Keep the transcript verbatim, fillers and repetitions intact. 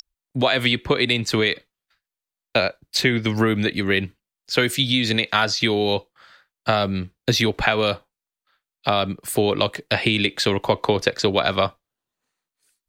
whatever you're putting into it uh, to the room that you're in. So if you're using it as your um, as your power um, for like a Helix or a Quad Cortex or whatever,